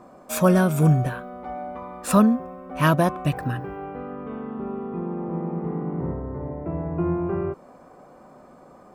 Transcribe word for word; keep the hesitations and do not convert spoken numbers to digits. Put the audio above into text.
Voller Wunder von Herbert Beckmann.